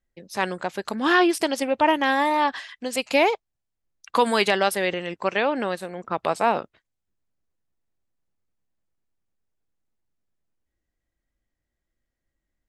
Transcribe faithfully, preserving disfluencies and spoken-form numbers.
O sea, nunca fue como, ay, usted no sirve para nada, no sé qué, como ella lo hace ver en el correo, no, eso nunca ha pasado.